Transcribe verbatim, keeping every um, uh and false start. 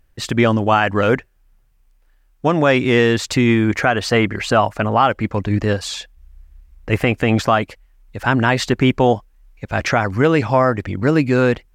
is to be on the wide road. One way is to try to save yourself, and a lot of people do this. They think things like, if I'm nice to people, if I try really hard to be really good,